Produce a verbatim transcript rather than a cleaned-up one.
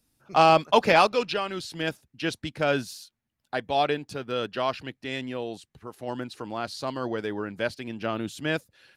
Um, okay, I'll go Jonnu Smith just because I bought into the Josh McDaniels performance from last summer where they were investing in Jonnu Smith.